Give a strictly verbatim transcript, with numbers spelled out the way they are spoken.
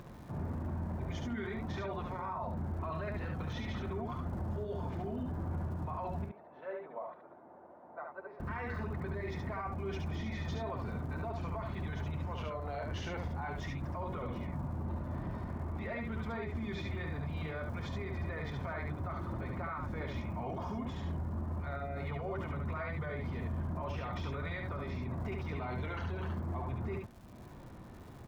De besturing, hetzelfde verhaal. Alert en precies genoeg, vol gevoel, maar ook niet zenuwachtig. Nou, dat is eigenlijk met deze K plus precies hetzelfde. En dat verwacht je dus niet van zo'n uh, suf uitziend autootje. Die één komma twee viercilinder die uh, presteert in deze vijfentachtig pk versie ook goed. Uh, je hoort hem een klein beetje als je accelereert, dan is hij een tikje luidruchtig, ook een tik